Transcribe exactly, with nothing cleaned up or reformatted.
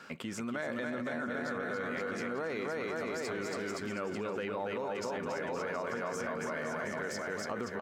Yankees in the Mariners, in the Mariners, Yankees in the Rays, you know, will they all look the same way? There's other